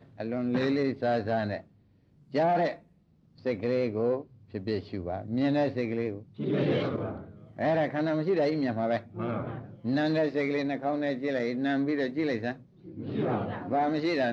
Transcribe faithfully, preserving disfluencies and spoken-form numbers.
အလွန်လေးလေးစားစားနဲ့ကြားတဲ့စိတ်ကလေးကိုဖြစ်ဖြစ်ရှုပါမြင်တဲ့စိတ်ကလေးကိုဖြစ်ဖြစ်ရှုပါအဲ့ဒါခန္ဓာမရှိတာကြီးမြင်မှာပဲမှန်ပါနံတဲ့စိတ်ကလေးနှာခေါင်းနဲ့ကြည့်လိုက်နံပြီးတော့ကြည့်လိုက်စမ်းမရှိပါဘူးဘာမရှိတာ